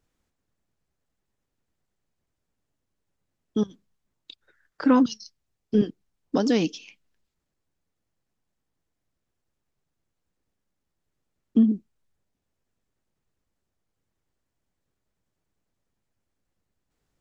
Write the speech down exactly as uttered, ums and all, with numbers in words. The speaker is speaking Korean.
응. 그러면, 응. 먼저 얘기해. 응.